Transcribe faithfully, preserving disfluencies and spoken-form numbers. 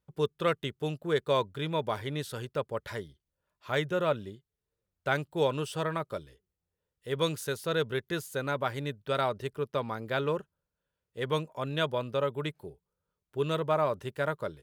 ପୁତ୍ର ଟିପୁଙ୍କୁ ଏକ ଅଗ୍ରୀମ ବାହିନୀ ସହିତ ପଠାଇ ହାଇଦର୍ ଅଲୀ ତାଙ୍କୁ ଅନୁସରଣ କଲେ ଏବଂ ଶେଷରେ ବ୍ରିଟିଶ୍ ସେନାବାହିନୀ ଦ୍ୱାରା ଅଧିକୃତ ମାଙ୍ଗାଲୋର୍ ଏବଂ ଅନ୍ୟ ବନ୍ଦରଗୁଡ଼ିକୁ ପୁନର୍ବାର ଅଧିକାର କଲେ ।